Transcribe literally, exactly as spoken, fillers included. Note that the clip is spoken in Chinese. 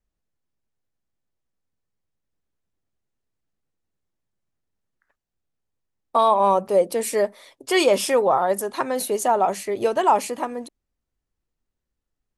哦哦，对，就是这也是我儿子他们学校老师，有的老师他们。